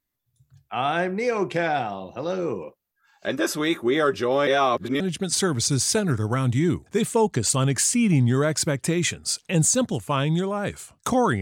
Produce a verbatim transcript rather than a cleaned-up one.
I'm NeoCal. Hello. And this week, we are joined by management services centered around you. They focus on exceeding your expectations and simplifying your life. Corey